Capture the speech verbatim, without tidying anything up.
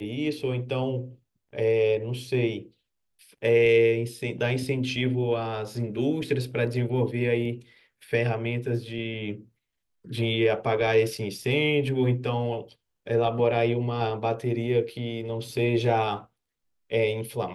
isso, ou então, é, não sei, é, incen- dar incentivo às indústrias para desenvolver aí ferramentas de, de apagar esse incêndio, ou então elaborar aí uma bateria que não seja é, inflamável,